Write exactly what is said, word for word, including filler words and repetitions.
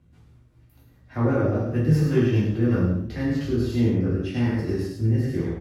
However, the disillusioned villain tends to assume that the chance is minuscule.